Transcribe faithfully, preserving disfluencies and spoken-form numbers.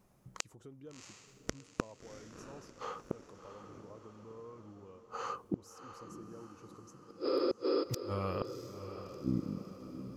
qui fonctionne bien, mais c'est plus par rapport à la licence, euh, comme par exemple Dragon Ball ou, euh, ou, ou Saint Seiya ou des choses comme ça. Euh, euh,